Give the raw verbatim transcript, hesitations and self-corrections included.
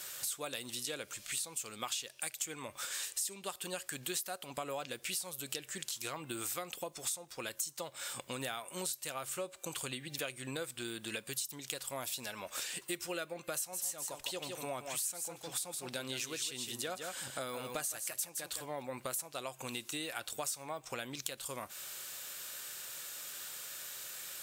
soit la Nvidia la plus puissante sur le marché actuellement. Si on ne doit retenir que deux stats, on parlera de la puissance de calcul qui grimpe de vingt-trois pour cent pour la Titan. On est à onze teraflops contre les huit virgule neuf de, de la petite mille quatre-vingts finalement. Et pour la bande passante, c'est encore pire, on prend à plus cinquante pour cent pour le dernier jouet de chez Nvidia. Euh, on passe à quatre cent quatre-vingts en bande passante alors qu'on était à trois cent vingt pour la mille quatre-vingts.